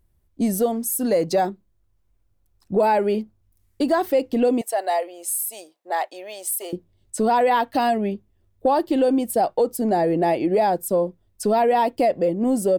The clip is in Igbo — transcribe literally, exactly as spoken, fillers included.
Izom Suleja. Gwari, ịgafe kilomita narị isii na iri ise, tụgharịa aka nri, kwọọ kilomita otu narị na iri atọ, tụgharịa aka ekpe n'ụzọ